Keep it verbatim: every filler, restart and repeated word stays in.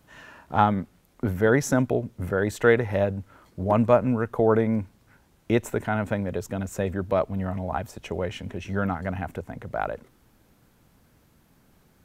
Um, very simple, very straight ahead, one button recording. It's the kind of thing that is going to save your butt when you're in a live situation because you're not going to have to think about it.